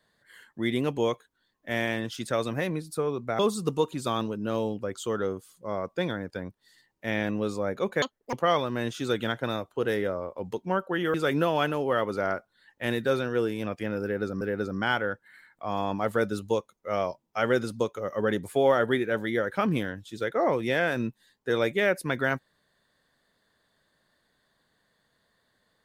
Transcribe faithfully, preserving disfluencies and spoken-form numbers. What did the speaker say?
reading a book, and she tells him, "Hey, Mizuto," the back closes the book he's on with no like sort of uh, thing or anything, and was like, "Okay, no problem." And she's like, "You're not gonna put a uh, a bookmark where you're?" He's like, "No, I know where I was at, and it doesn't really, you know, at the end of the day, it doesn't it doesn't matter. Um, I've read this book. Uh, I read this book already before. I read it every year I come here." And she's like, "Oh yeah," and they're like, "Yeah, it's my grandpa."